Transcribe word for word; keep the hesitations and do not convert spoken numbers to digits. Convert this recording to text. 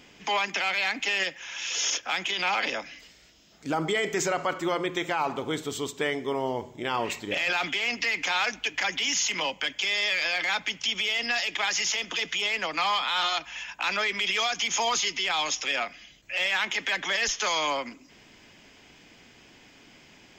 può entrare anche, anche in aria. L'ambiente sarà particolarmente caldo, questo sostengono in Austria. Eh, l'ambiente è caldo, caldissimo, perché Rapid di Vienna è quasi sempre pieno, no? Ha, hanno i migliori tifosi di Austria e anche per questo